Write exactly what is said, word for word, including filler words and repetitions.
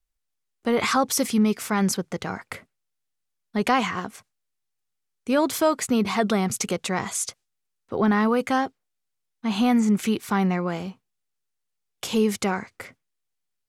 But it helps if you make friends with the dark. Like I have. The old folks need headlamps to get dressed, but when I wake up, my hands and feet find their way. Cave dark.